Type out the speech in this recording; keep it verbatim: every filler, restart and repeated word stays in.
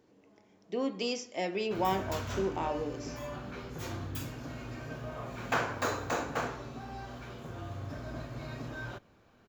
Do this every one or two hours.